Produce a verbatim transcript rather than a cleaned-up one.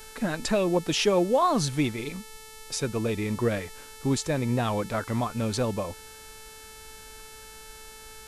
"Can't tell what the show was, Vivi," said the lady in grey, who was standing now at Doctor Martineau's elbow.